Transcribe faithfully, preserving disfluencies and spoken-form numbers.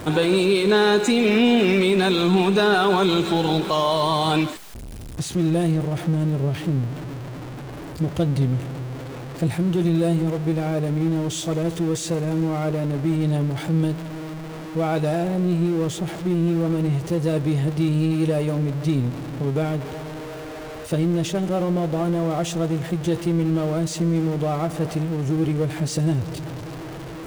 بينات من الهدى والفرقان. بسم الله الرحمن الرحيم. مقدمة. الحمد لله رب العالمين، والصلاة والسلام على نبينا محمد وعلى آله وصحبه ومن اهتدى بهديه إلى يوم الدين، وبعد، فإن شهر رمضان وعشر ذي الحجة من مواسم مضاعفة الأجور والحسنات،